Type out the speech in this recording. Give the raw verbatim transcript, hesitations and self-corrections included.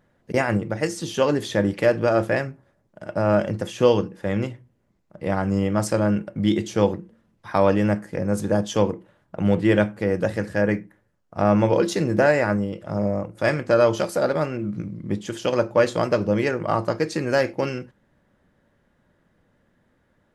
يعني بحس الشغل في شركات بقى، فاهم؟ آه انت في شغل، فاهمني؟ يعني مثلا بيئة شغل، حوالينك ناس بتاعت شغل، مديرك داخل خارج. آه ما بقولش ان ده يعني آه فاهم، انت لو شخص غالبا بتشوف شغلك كويس وعندك ضمير، ما اعتقدش ان ده هيكون